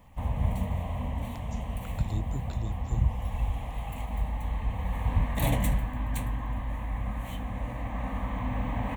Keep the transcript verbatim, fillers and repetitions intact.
Клипы, клипы.